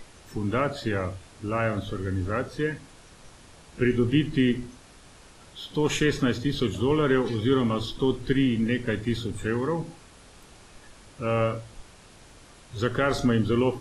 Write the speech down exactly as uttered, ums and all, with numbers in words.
fundacija Lions organizacije pridobiti sto šestnajst tisoč dolarjev oziroma sto tri nekaj tisoč evrov, za kar smo jim zelo